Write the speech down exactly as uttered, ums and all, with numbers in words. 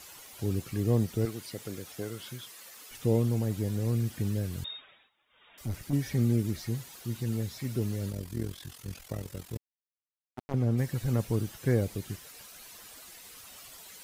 που ολοκληρώνει το έργο της απελευθέρωσης στο όνομα γενναιών ηττημένων. Αυτή η συνείδηση που είχε μια σύντομη αναβίωση στον Σπάρτακο ήταν ανέκαθεν απορριπταία από τη